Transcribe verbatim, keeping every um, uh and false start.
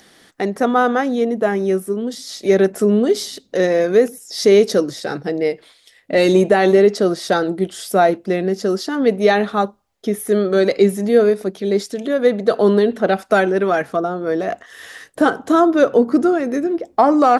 Hani tamamen yeniden yazılmış, yaratılmış e, ve şeye çalışan hani e, liderlere çalışan, güç sahiplerine çalışan ve diğer halk kesim böyle eziliyor ve fakirleştiriliyor ve bir de onların taraftarları var falan böyle. Ta- tam böyle okudum ve dedim ki Allah